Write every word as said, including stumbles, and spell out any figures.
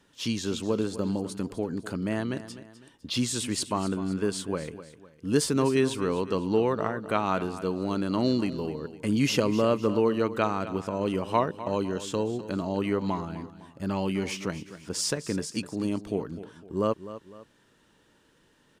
Jesus, what is the most important commandment? Jesus responded in this way. Listen, O Israel, the Lord our God is the one and only Lord, and you shall love the Lord your God with all your heart, all your soul, and all your mind, and all your strength. The second is equally important. Love.